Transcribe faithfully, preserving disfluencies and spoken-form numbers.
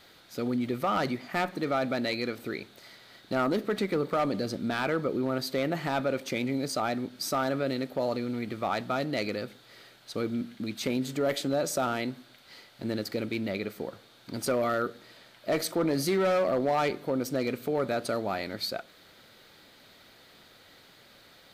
So when you divide, you have to divide by negative three. Now in this particular problem it doesn't matter, but we want to stay in the habit of changing the side, sign of an inequality when we divide by negative. So we, we change the direction of that sign, and then it's going to be negative four. And so our x coordinate is zero, our y coordinate is negative four, that's our y-intercept.